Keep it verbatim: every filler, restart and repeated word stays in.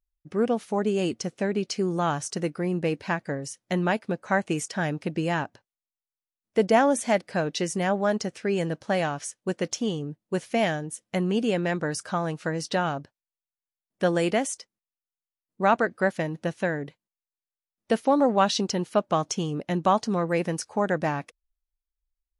Brutal forty-eight to thirty-two loss to the Green Bay Packers, and Mike McCarthy's time could be up. The Dallas head coach is now one to three in the playoffs with the team, with fans and media members calling for his job. The latest? Robert Griffin the third. The former Washington football team and Baltimore Ravens quarterback